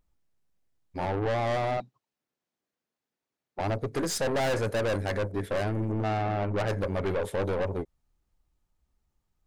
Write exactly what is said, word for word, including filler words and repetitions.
ما هو ما انا كنت لسه والله عايز اتابع الحاجات دي، فاهم؟ ما الواحد لما بيبقى فاضي برضه